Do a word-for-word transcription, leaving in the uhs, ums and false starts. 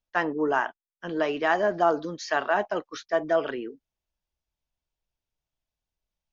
rectangular, enlairada dalt d'un serrat al costat del riu.